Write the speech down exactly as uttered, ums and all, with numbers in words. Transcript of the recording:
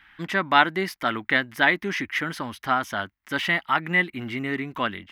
आमच्या बार्देस तालुक्यांत जायत्यो शिक्षण संस्था आसात जशें आग्नेल इंजिनियरिंग कॉलेज